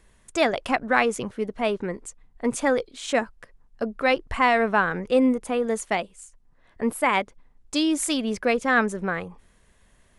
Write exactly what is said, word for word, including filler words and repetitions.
Still it kept rising through the pavement, until it shook a great pair of arms in the tailor's face, and said, "Do you see these great arms of mine?"